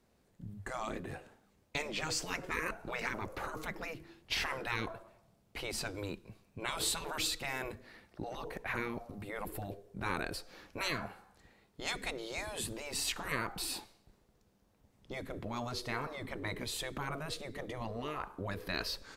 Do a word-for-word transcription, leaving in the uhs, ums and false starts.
Good. And just like that, we have a perfectly trimmed out piece of meat. No silver skin. Look how beautiful that is. Now, you could use these scraps. You could boil this down. You could make a soup out of this. You could do a lot with this.